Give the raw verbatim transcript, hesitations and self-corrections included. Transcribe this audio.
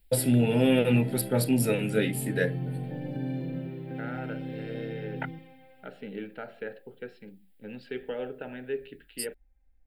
próximo ano, para os próximos anos aí, se der. Cara, é... assim, ele tá certo porque assim, eu não sei qual era o tamanho da equipe que ia